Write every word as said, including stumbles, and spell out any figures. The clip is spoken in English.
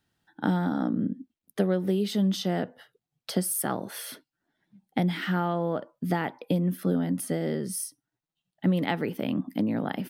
um, the relationship to self and how that influences, I mean, everything in your life,